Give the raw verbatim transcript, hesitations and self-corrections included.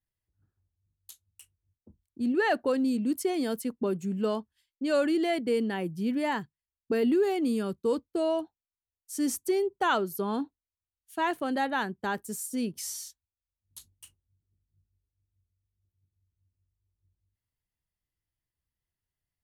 Ìlú Èkó ni ìlú tí èèyàn ti pọ̀ jùlọ ní orílẹ̀-èdè Nàìjíríà pẹ̀lú ènìyàn tó tó sixteen thousand five hundred thirty-six.